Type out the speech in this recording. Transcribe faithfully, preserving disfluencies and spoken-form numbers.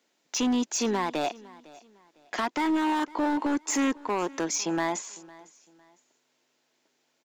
いちにちまで片側交互通行とします。